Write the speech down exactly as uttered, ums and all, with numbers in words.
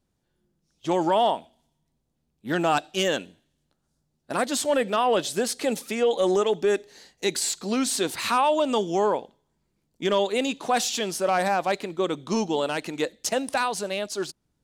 You're wrong. You're not in. And I just want to acknowledge this can feel a little bit exclusive. How in the world? You know, any questions that I have, I can go to Google and I can get ten thousand answers.